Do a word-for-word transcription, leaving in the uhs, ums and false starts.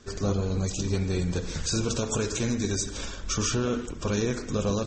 келгенде инде сиз бир тапкыр айткан идиңиз, ушул проектлар